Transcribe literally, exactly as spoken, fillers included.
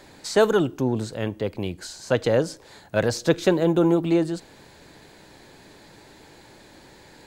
several tools and techniques such as restriction endonucleases,